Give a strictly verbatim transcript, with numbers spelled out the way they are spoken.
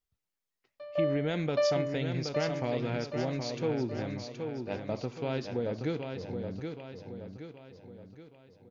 He remembered something his grandfather had once told him, that butterflies were good.